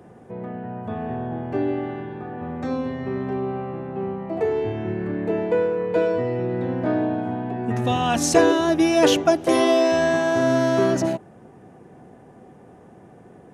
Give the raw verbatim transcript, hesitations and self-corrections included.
Dvasia viešpaties